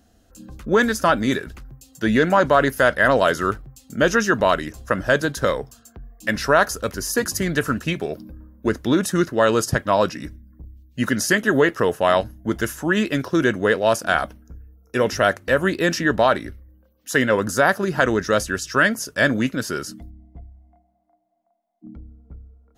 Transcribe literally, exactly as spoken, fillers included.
When it's not needed, the Yunmai Body Fat Analyzer measures your body from head to toe and tracks up to sixteen different people with Bluetooth wireless technology. You can sync your weight profile with the free included weight loss app. It'll track every inch of your body, so you know exactly how to address your strengths and weaknesses.